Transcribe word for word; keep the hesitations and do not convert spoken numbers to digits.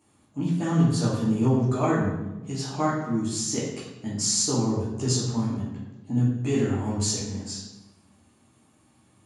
When he found himself in the old garden, his heart grew sick and sore with disappointment and a bitter homesickness.